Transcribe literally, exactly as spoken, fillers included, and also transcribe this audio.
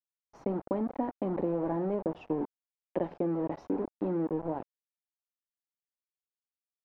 Se encuentra en Río Grande do Sul, región de Brasil y en Uruguay.